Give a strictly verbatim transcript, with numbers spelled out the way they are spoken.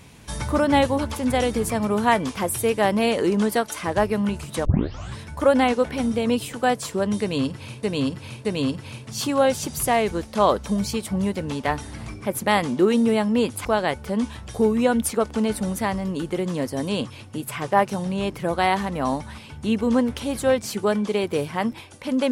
코로나십구 확진자를 대상으로 한 닷새 간의 의무적 자가격리 규정. 코로나십구 팬데믹 휴가 지원금이 금이, 금이 시월 십사일부터 동시 종료됩니다. 하지만 노인 요양 및 치과 같은 고위험 직업군에 종사하는 이들은 여전히 이 자가격리에 들어가야 하며 이 부문 캐주얼 직원들에 대한 팬데믹